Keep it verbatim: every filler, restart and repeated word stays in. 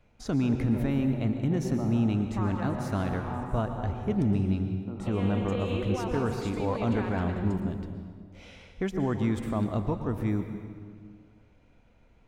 also mean conveying an innocent meaning to an outsider, but a hidden meaning to a member of a conspiracy or underground movement. Here's the word used from a book review